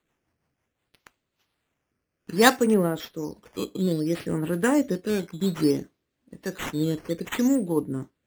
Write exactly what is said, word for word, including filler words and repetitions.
Я поняла, что, ну, если он рыдает, это к беде, это к смерти, это к чему угодно.